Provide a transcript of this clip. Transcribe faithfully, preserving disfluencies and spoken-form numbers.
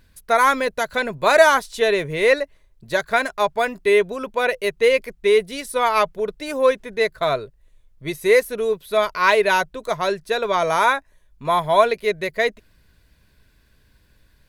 रेस्तरांमे तखन बड़ आश्चर्य भेल जखन अपन टेबुल पर एतेक तेजी सँ आपूर्ति होइत देखल, विशेष रूप सँ आइ रातुक हलचल वाला माहौल के देखैत।